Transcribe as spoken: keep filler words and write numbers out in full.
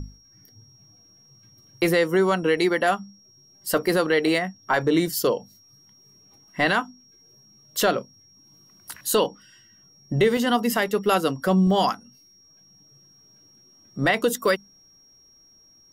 Is everyone ready बेटा? सबके सब रेडी है? आई बिलीव सो, है ना? चलो, सो division of the cytoplasm, come on. मैं कुछ क्वेश्चन